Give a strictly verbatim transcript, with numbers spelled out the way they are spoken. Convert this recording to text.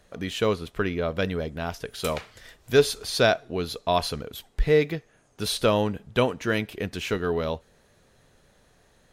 these shows is pretty uh, venue agnostic. So this set was awesome. It was Pig, The Stone, Don't Drink, Into Sugar Will.